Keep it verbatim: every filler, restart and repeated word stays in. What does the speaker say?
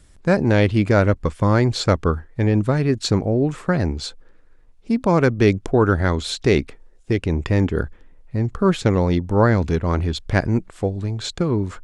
That night he got up a fine supper and invited some old friends. He bought a big porterhouse steak, thick and tender, and personally broiled it on his patent folding stove.